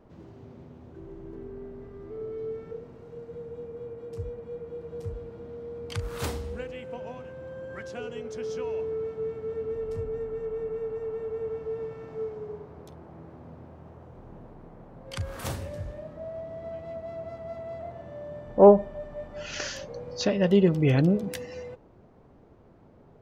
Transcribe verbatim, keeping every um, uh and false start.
Ready for order. Returning to shore. Ô, chạy ra đi đường biển.